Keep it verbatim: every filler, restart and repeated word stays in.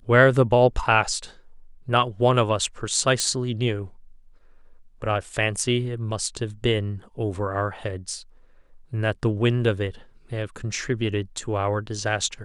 Where the ball passed, not one of us precisely knew, but I fancy it must have been over our heads, and that the wind of it may have contributed to our disaster.